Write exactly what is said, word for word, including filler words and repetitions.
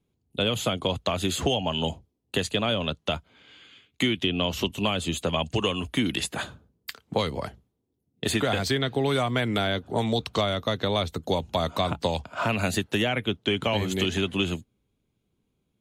ja jossain kohtaa siis huomannut kesken ajon, että kyytiin noussut naisystävä on pudonnut kyydistä. Voi voi. Ja sitten, kyllähän siinä kun lujaa mennään ja on mutkaa ja kaikenlaista kuoppaa ja kantoa. Hänhän sitten järkyttyi, kauhistui, niin, siitä tuli se